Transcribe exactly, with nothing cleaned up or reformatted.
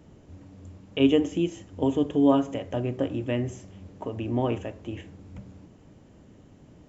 agencies also told us that targeted events could be more effective